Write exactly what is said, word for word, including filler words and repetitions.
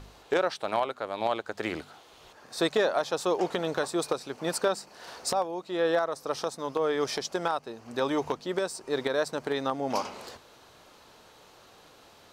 ir aštuoniolika, vienuolika, trylika. Sveiki, aš esu ūkininkas Justas Lipnickas. Savo ūkyje Jaros trąšas naudoju jau šešti metai dėl jų kokybės ir geresnio prieinamumo.